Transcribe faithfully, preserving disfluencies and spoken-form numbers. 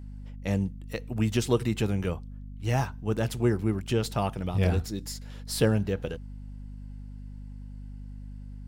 And we just look at each other and go, yeah, well, that's weird. We were just talking about yeah. that. It's, it's serendipitous.